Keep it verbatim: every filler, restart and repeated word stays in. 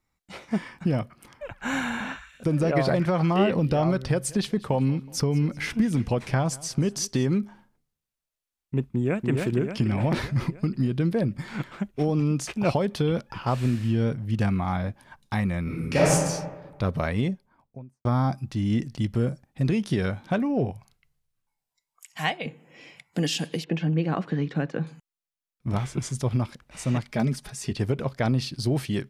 Ja. Dann sage ja, ich einfach mal und damit ja, herzlich willkommen zum Spielsen-Podcast mit dem Mit mir, dem mir, Philipp. Genau, und mir, dem Ben. Und genau. Heute haben wir wieder mal einen Gast dabei, und zwar die liebe Henrike. Hallo. Hi. Ich bin schon, ich bin schon mega aufgeregt heute. Was? Es ist doch noch, ist doch noch gar nichts passiert. Hier wird auch gar nicht so viel